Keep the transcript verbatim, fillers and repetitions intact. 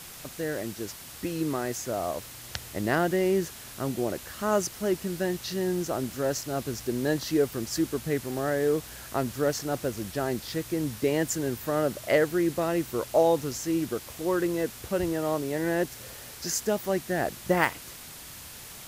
up there and just be myself. And nowadays, I'm going to cosplay conventions, I'm dressing up as Dementia from Super Paper Mario, I'm dressing up as a giant chicken, dancing in front of everybody for all to see, recording it, putting it on the internet, just stuff like that. That